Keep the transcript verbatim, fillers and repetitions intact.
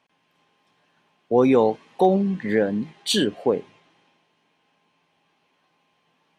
我有工人智慧